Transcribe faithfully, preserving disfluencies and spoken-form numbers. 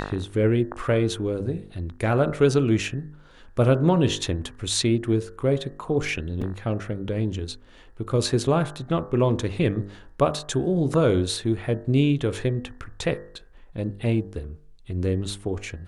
his very praiseworthy and gallant resolution, but admonished him to proceed with greater caution in encountering dangers, because his life did not belong to him, but to all those who had need of him to protect and aid them in their misfortune.